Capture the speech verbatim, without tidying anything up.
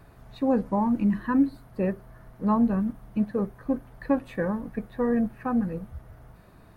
She was born in Hampstead, London, into a cultured Victorian family.